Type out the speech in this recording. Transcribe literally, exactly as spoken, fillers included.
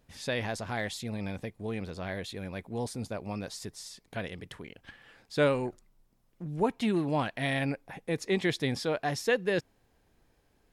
say, has a higher ceiling, and I think Williams has a higher ceiling. Like Wilson's that one that sits kind of in between. So what do you want? And it's interesting. So I said this